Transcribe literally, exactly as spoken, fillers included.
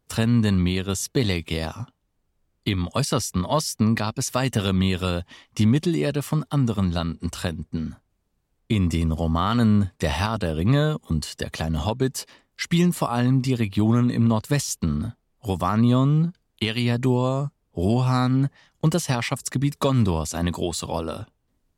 trennenden Meeres Belegher. Im äußersten Osten gab es weitere Meere, die Mittelerde von anderen Landen trennten. In den Romanen Der Herr der Ringe und Der kleine Hobbit spielen vor allem die Regionen im Nordwesten, Rhovanion, Eriador, Rohan und das Herrschaftsgebiet Gondors eine große Rolle.